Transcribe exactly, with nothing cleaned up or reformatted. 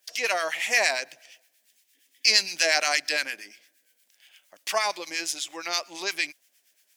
get our head in that identity. Our problem is, is we're not living